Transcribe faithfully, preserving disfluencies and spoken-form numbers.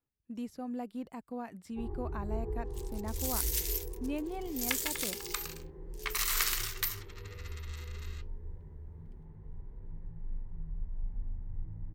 ᱫᱤᱥᱚᱢ ᱞᱟᱹᱜᱤᱫ ᱟᱠᱚᱣᱟᱜ ᱡᱤᱣᱤ ᱠᱚ ᱟᱞᱟᱭ ᱟᱠᱟᱫ ᱥᱮᱱᱟ ᱠᱚᱣᱟᱜ ᱧᱮᱧᱮᱞ ᱧᱮᱞ ᱠᱟᱛᱮ